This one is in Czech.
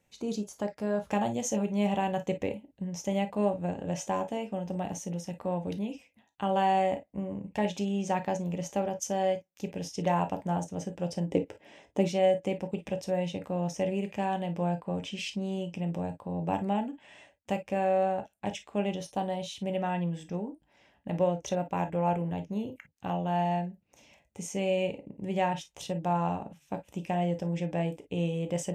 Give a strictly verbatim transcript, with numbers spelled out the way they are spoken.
Můžete říct, tak v Kanadě se hodně hraje na tipy. Stejně jako ve, ve státech, ono to mají asi dost jako od nich, ale každý zákazník restaurace ti prostě dá patnáct až dvacet procent tip. Takže ty, pokud pracuješ jako servírka, nebo jako číšník, nebo jako barman, tak ačkoliv dostaneš minimální mzdu, nebo třeba pár dolarů na dní, ale ty si vyděláš třeba, fakt v té Kanadě to může být i deset